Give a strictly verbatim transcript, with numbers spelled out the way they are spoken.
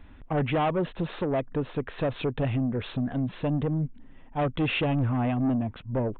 Our job is to select a successor to Henderson and send him out to Shanghai on the next boat.